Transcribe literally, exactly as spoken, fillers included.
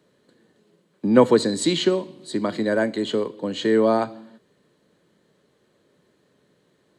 No fue sencillo, se imaginarán que ello conlleva